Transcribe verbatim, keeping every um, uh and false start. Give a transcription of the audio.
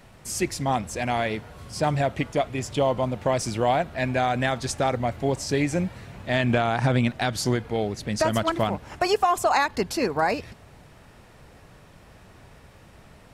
Six months and I somehow picked up this job on The Price is Right, and uh, now I've just started my fourth season and uh, having an absolute ball. It's been That's so much wonderful. fun. But you've also acted too, right?